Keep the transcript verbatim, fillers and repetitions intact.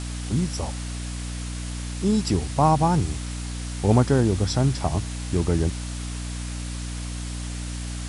很早。一九八八年，我们这儿有个山场，有个人